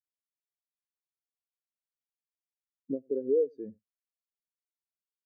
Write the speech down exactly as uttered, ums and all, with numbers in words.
Los tres D S.